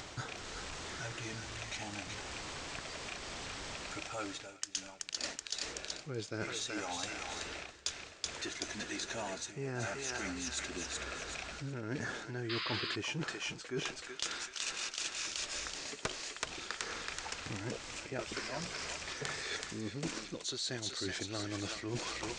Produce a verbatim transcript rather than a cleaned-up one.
Odeon Cannon. Proposed Odeon architects. Where's that? Where's C I. Just looking at these cards, yeah, have yeah. strings to this. Alright, know your competition. Competition's good. It's good. Alright, yep. Mm-hmm. Lots of soundproofing lying on the floor.